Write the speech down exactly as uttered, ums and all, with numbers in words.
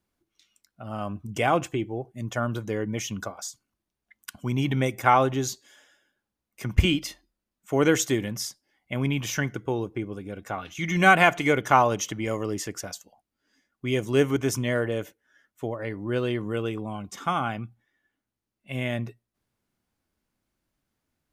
um, gouge people in terms of their admission costs. We need to make colleges compete for their students, and we need to shrink the pool of people that go to college. You do not have to go to college to be overly successful. We have lived with this narrative for a really, really long time, and